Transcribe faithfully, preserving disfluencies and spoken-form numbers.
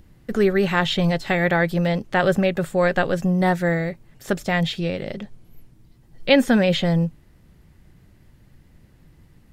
Basically rehashing a tired argument that was made before that was never substantiated. In summation,